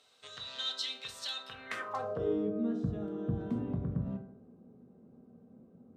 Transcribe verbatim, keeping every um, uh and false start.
Nothing can stop me if I gave my shine.